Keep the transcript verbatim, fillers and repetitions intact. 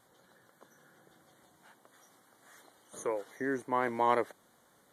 So here's my modification.